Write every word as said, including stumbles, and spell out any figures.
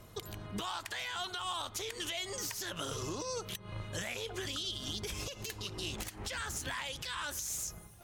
But they are not invincible. They bleed, just like us.